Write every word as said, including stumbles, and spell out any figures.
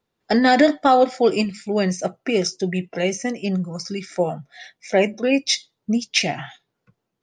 Another powerful influence appears to be present in ghostly form: Friedrich Nietzsche.